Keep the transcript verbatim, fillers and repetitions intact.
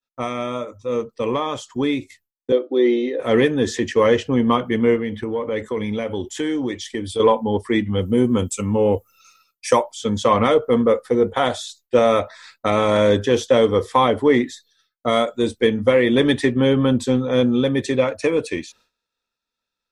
uh, the, the last week that we are in this situation, we might be moving to what they're calling level two, which gives a lot more freedom of movement and more shops and so on open. But for the past uh, uh, just over five weeks, uh, there's been very limited movement and, and limited activities.